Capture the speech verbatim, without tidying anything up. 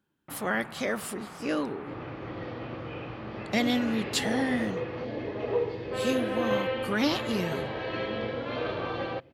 For I care for you. And in return, he will grant you